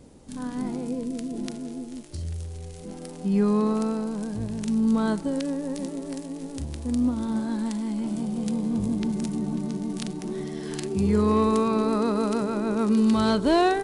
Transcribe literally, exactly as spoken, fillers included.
Your mother and mine, your mother